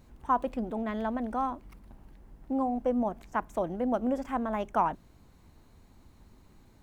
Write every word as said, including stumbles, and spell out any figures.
พอไปถึงตรงนั้นแล้วมันก็งงไปหมดสับสนไปหมดไม่รู้จะทำอะไรก่อน